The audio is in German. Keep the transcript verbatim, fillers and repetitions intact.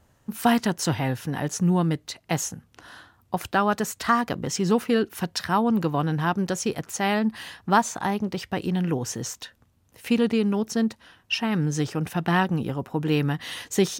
weiterzuhelfen als nur mit Essen. Oft dauert es Tage, bis sie so viel Vertrauen gewonnen haben, dass sie erzählen, was eigentlich bei ihnen los ist. Viele, die in Not sind, schämen sich und verbergen ihre Probleme. Sich